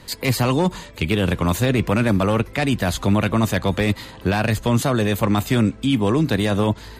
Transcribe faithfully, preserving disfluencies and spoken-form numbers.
Es algo que quiere reconocer y poner en valor Cáritas, como reconoce a COPE la responsable de formación y voluntariado